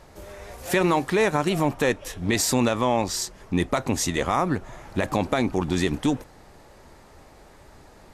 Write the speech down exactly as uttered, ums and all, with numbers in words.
Fernand Clerc arrive en tête, mais son avance n'est pas considérable. La campagne pour le deuxième tour